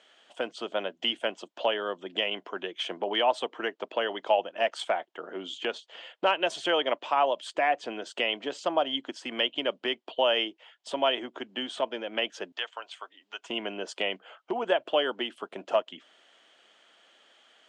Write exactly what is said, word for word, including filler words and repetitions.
offensive and a defensive player of the game prediction, but we also predict the player we called an X factor, who's just not necessarily going to pile up stats in this game, just somebody you could see making a big play, somebody who could do something that makes a difference for the team in this game. Who would that player be for Kentucky?